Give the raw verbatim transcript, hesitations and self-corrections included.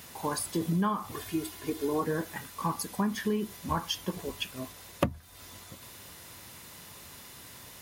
Corse did not refuse the papal order and consequently marched to Portugal.